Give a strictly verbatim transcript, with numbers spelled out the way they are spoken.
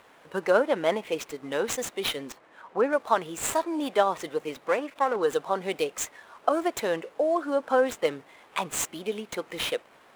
The pagoda manifested no suspicions, whereupon he suddenly darted with his brave followers upon her decks, overturned all who opposed them, and speedily took the ship,